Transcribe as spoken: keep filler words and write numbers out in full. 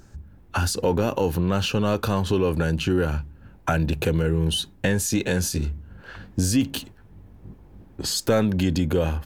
as Oga of National Council of Nigeria and the Cameroon's N C N C, Zik stand gidigba